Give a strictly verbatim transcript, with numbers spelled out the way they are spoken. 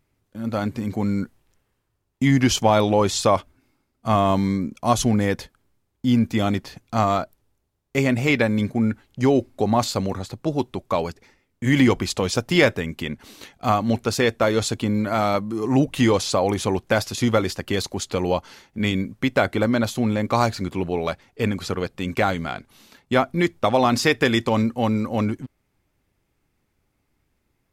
jotain niin kuin Yhdysvalloissa um, asuneet intiaanit, uh, eihän heidän niin kuin joukko massamurhasta puhuttu kauhean. Yliopistoissa tietenkin, uh, mutta se, että jossakin uh, lukiossa olisi ollut tästä syvällistä keskustelua, niin pitää kyllä mennä suunnilleen kahdeksankymmentäluvulle ennen kuin se ruvettiin käymään. Ja nyt tavallaan setelit on, on, on